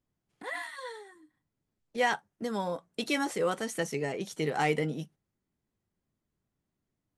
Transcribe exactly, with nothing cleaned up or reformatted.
いや、でも、いけますよ。私たちが生きてる間に